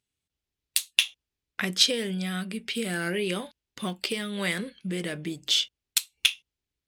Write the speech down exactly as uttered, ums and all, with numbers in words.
Acel nyanga ki pyera aryo pok ki angwen bedo abic